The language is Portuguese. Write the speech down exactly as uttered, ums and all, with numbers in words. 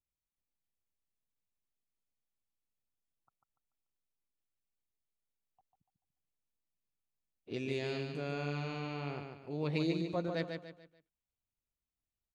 Ele anda. O rei ele pode andar.